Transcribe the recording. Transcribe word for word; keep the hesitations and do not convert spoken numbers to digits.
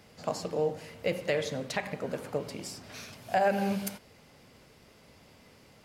possible if there's no technical difficulties. Um,